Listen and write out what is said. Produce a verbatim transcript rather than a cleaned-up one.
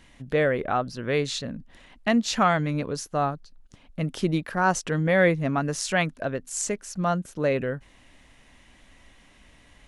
Very observation, and charming, it was thought, and Kitty Craster married him on the strength of it six months later.